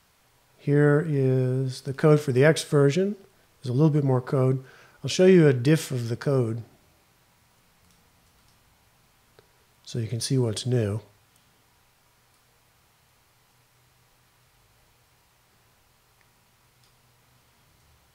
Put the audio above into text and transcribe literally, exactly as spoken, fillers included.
Here is the code for the X version. There's a little bit more code. I'll show you a diff of the code so you can see what's new.